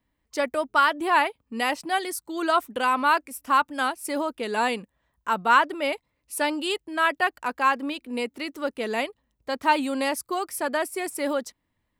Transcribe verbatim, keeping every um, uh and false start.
Chattopadhyay national school of ड्रामाक स्थापना सेहो कयलनि आ बादमे सङ्गीत नाटक अकादमीक नेतृत्व कयलनि तथा यूनेस्कोक सदस्य सेहो छथि।